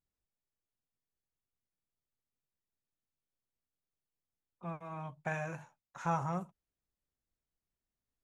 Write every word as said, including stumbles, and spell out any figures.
आ, पैर। हाँ हाँ।